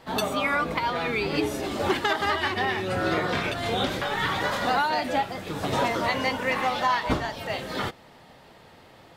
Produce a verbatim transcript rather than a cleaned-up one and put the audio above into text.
Zero calories. uh, and then drizzle that and that's it.